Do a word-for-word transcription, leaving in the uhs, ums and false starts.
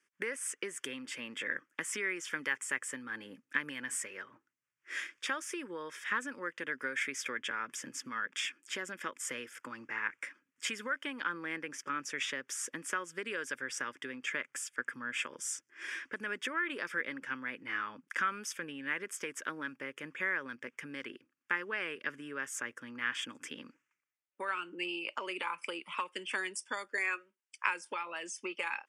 This is Game Changer, a series from Death, Sex, and Money. I'm Anna Sale. Chelsea Wolfe hasn't worked at her grocery store job since March. She hasn't felt safe going back. She's working on landing sponsorships and sells videos of herself doing tricks for commercials. But the majority of her income right now comes from the United States Olympic and Paralympic Committee, by way of the U S Cycling National Team. We're on the Elite Athlete Health Insurance Program, as well as we get